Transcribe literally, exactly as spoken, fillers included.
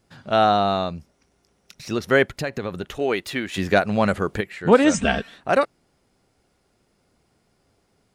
Um, she looks very protective of the toy, too. She's gotten one of her pictures. What so. is that? I don't